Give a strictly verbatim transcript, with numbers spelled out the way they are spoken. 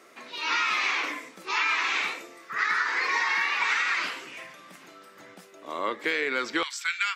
Okay, let's go. Stand up.